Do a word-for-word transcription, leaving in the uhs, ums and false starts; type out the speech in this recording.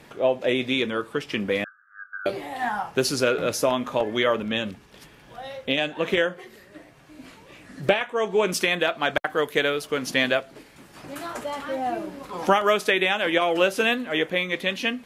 called A D, and they're a Christian band. Yeah. This is a, a song called We Are the Men. And look here. Back row, go ahead and stand up. My back row kiddos, go ahead and stand up. You're not back row. Front row, stay down. Are y'all listening? Are you paying attention?